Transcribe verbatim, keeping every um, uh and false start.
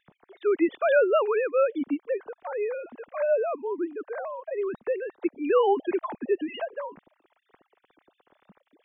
So this fire alarm, whatever, it detects the fire. The fire alarm will ring the bell, and it will send a sticky note to the computer to shut down.